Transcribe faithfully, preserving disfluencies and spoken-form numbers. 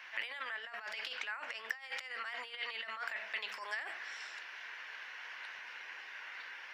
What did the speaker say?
அப்படியே நம்ம நல்லா வதக்கிக்கலாம். வெங்காயத்தை இது மாதிரி நீள நீளமாக கட் பண்ணிக்கோங்க.